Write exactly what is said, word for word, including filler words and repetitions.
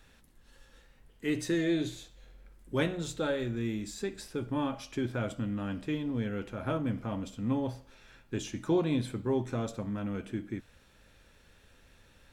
It is Wednesday the sixth of March two thousand nineteen. We are at our home in Palmerston North. This recording is for broadcast on Manawatu P.